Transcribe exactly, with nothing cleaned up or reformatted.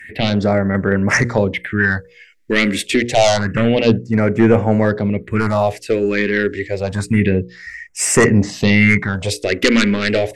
Times I remember in my college career where I'm just too tired. I don't want to, you know, do the homework. I'm going to put it off till later because I just need to sit and think or just like get my mind off